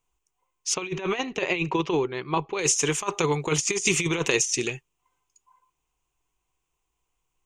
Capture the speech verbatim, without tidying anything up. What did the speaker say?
Solitamente è in cotone, ma può essere fatta con qualsiasi fibra tessile.